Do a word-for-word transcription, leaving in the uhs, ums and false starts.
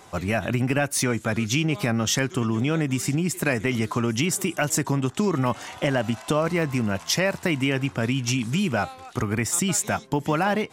Ringrazio i parigini che hanno scelto l'Unione di Sinistra e degli ecologisti al secondo turno. È la vittoria di una certa idea di Parigi viva, progressista, popolare